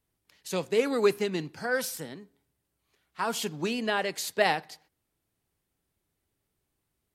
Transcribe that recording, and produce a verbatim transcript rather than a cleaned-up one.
So if they were with him in person, how should we not expect